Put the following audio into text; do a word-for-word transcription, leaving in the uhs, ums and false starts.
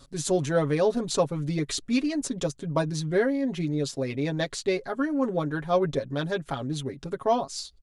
The soldier availed himself of the expedient suggested by this very ingenious lady, and next day everyone wondered how a dead man had found his way to the cross.